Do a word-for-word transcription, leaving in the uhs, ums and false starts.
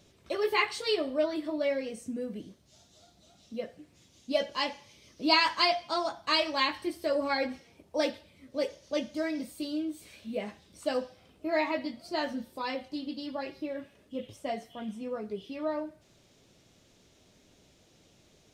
It was actually a really hilarious movie. Yep. Yep, I, yeah, I, oh, I laughed so hard, like, like, like during the scenes, yeah. So, here I have the two thousand five D V D right here. Yep, says From Zero to Hero.